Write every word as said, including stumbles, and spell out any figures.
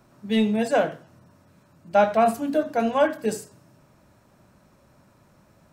being measured, the transmitter converts this